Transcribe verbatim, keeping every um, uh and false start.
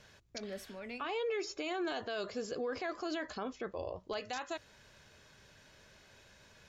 from this morning. I understand that, though, because workout clothes are comfortable. Like, that's... A-